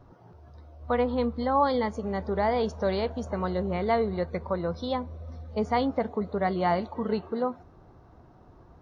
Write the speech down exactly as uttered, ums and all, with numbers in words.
Por ejemplo, en la asignatura de Historia y Epistemología de la Bibliotecología, esa interculturalidad del currículo